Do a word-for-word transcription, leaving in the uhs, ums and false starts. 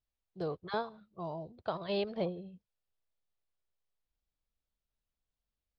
Được đó. Ồ, còn em thì